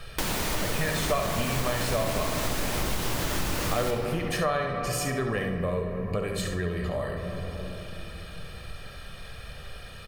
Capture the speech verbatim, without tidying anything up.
I can't stop beating myself up. I will keep trying to see the rainbow, but it's really hard.